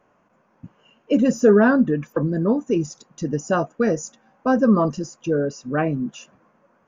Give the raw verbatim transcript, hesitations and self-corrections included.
It is surrounded from the northeast to the southwest by the Montes Jurus Range.